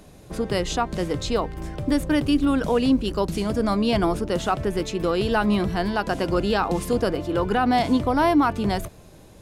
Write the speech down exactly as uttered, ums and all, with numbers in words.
o sută șaptezeci și opt. Despre titlul olimpic obținut în o mie nouă sute șaptezeci și doi la München, la categoria o sută de kilograme, Nicolae Martinez